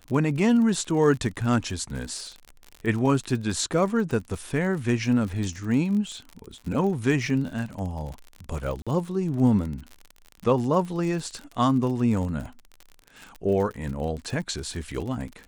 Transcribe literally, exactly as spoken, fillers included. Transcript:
When again restored to consciousness, it was to discover that the fair vision of his dreams was no vision at all, but a lovely woman, the loveliest on the Leona, or in all Texas if you like.